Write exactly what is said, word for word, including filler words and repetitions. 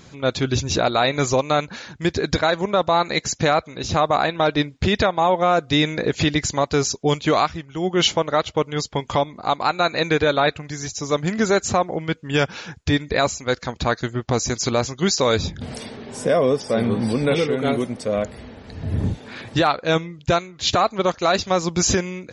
Natürlich nicht alleine, sondern mit drei wunderbaren Experten. Ich habe einmal den Peter Maurer, den Felix Mattes und Joachim Logisch von radsportnews punkt com am anderen Ende der Leitung, die sich zusammen hingesetzt haben, um mit mir den ersten Wettkampftag Revue passieren zu lassen. Grüßt euch. Servus, einen wunderschönen guten Tag. Ja, ähm, dann starten wir doch gleich mal so ein bisschen